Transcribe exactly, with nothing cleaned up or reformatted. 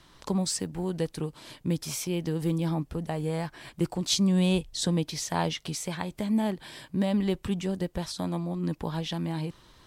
comment c'est beau d'être métissé, de venir un peu d'ailleurs, de continuer ce métissage qui sera éternel. Même les plus durs des personnes au monde ne pourra jamais arrêter.